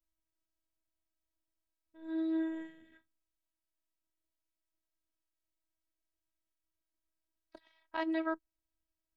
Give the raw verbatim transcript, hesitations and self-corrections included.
Mm, I've never